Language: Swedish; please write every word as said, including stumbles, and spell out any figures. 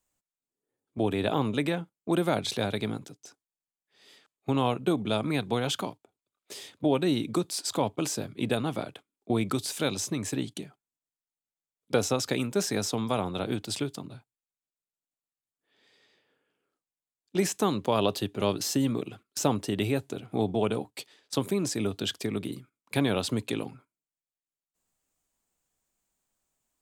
både i det andliga och det världsliga regementet. Hon har dubbla medborgarskap, både i Guds skapelse i denna värld och i Guds frälsningsrike. Dessa ska inte ses som varandra uteslutande. Listan på alla typer av simul, samtidigheter och både och som finns i luthersk teologi kan göras mycket lång.